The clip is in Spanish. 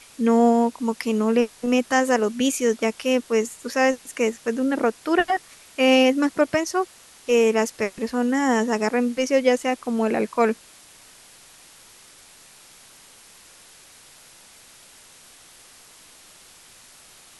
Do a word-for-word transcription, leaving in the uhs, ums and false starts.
no, como que no le metas a los vicios, ya que pues tú sabes que después de una rotura eh, es más propenso que las personas agarren vicios, ya sea como el alcohol.